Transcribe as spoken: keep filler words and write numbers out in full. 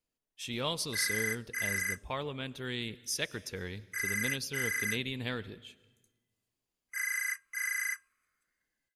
She also served as the Parliamentary Secretary to the Minister of Canadian Heritage.